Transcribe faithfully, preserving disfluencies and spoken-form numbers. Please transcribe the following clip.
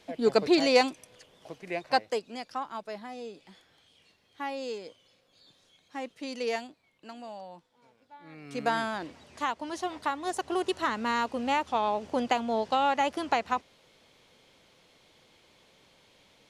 อยู่กับพี่เลี้ยงคนพี่เลี้ยงกระติกเนี่ยเขาเอาไปให้ให้ให้พี่เลี้ยงน้องโมที่บ้านค่ะคุณผู้ชมคะเมื่อสักครู่ที่ผ่านมาคุณแม่ของคุณแตงโมก็ได้ขึ้นไปพัก